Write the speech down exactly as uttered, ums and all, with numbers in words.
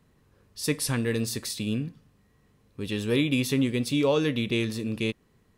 six hundred sixteen, which is very decent. You can see all the details in case